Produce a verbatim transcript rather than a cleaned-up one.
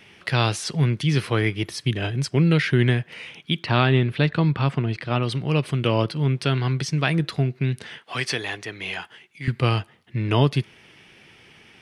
Und diese Folge geht es wieder ins wunderschöne Italien. Vielleicht kommen ein paar von euch gerade aus dem Urlaub von dort und ähm, haben ein bisschen Wein getrunken. Heute lernt ihr mehr über Norditalien.